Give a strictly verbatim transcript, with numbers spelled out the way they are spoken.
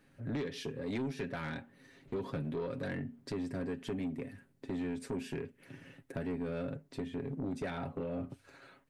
劣势，优势当然有很多，但是这是它的致命点，这就是促使它这个就是物价和